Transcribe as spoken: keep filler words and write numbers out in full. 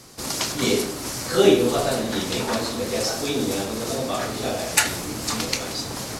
也可以的话，当然也没关系的，给他归你啊，或者帮我保留下来，没有关系。